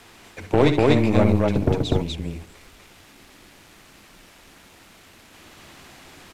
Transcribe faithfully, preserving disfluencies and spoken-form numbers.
A boy came running, running towards me.